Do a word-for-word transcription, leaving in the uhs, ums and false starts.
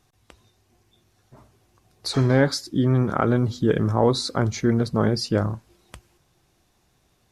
Zunächst Ihnen allen hier im Haus ein schönes neues Jahr.